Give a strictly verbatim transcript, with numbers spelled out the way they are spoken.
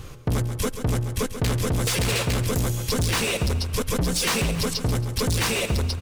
Put your hand, put your hand, put your hand, put your hand, put your hand.